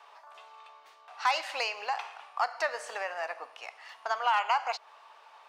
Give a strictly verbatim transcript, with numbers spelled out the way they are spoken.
High ഫ്ലെയിമിൽ ഒറ്റ whistle വരുന്നവരെ കുക്ക് ചെയ്യുക. അപ്പോൾ നമ്മൾ അട